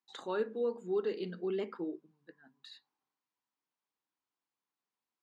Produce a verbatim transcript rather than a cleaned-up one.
Treuburg wurde in Olecko umbenannt.